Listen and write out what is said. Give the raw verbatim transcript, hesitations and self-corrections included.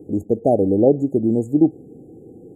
rispettare le logiche di uno sviluppo